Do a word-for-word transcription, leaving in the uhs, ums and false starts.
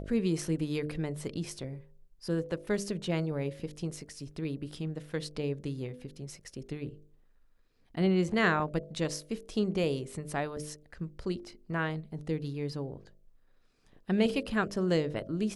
Previously, the year commenced at Easter, so that the first of January fifteen sixty-three became the first day of the year fifteen sixty-three. And it is now but just fifteen days since I was complete nine and thirty years old. I make account to live at least